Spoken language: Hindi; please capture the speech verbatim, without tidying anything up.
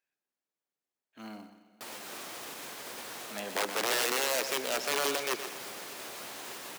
हम्म नहीं बहुत बढ़िया है ये, ऐसे ऐसे कर लेंगे।